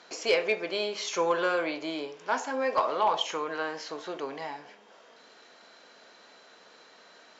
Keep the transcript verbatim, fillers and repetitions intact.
See, everybody stroller already. Last time we got a lot of strollers, also don't have.